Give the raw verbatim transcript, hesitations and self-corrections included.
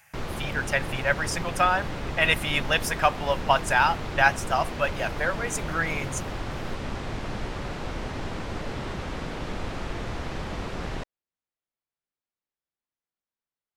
feet or ten feet every single time. And if he lips a couple of putts out, that's tough. But yeah, fairways and greens.